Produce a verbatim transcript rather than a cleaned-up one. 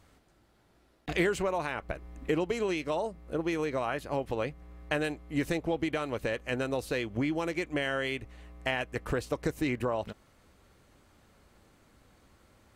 Here's what'll happen. It'll be legal. It'll be legalized, hopefully. And then you think we'll be done with it. And then they'll say, we want to get married at the Crystal Cathedral.